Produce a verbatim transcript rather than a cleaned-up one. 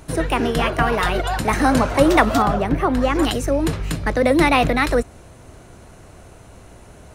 Xuất camera coi lại là hơn một tiếng đồng hồ vẫn không dám nhảy xuống. Mà tôi đứng ở đây tôi nói tôi